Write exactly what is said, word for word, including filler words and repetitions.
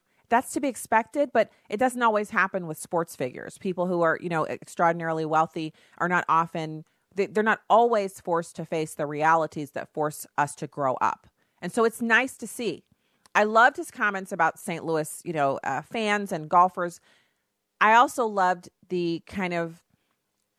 That's to be expected, but it doesn't always happen with sports figures. People who are, you know, extraordinarily wealthy are not often, they're not always forced to face the realities that force us to grow up. And so it's nice to see. I loved his comments about Saint Louis, you know, uh, fans and golfers. I also loved the kind of